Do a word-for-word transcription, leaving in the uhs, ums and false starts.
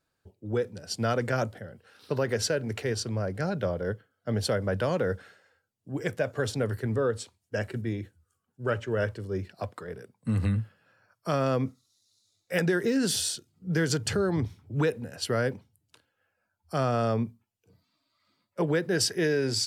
witness, not a godparent. But like I said, in the case of my goddaughter, I mean, sorry, my daughter, if that person ever converts, that could be retroactively upgraded. Mm-hmm. Um, and there is, there's a term witness, right? Um, a witness is